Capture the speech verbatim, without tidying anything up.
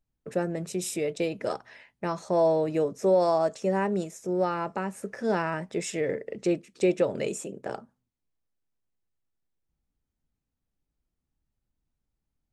专门去学这个，然后有做提拉米苏啊、巴斯克啊，就是这这种类型的。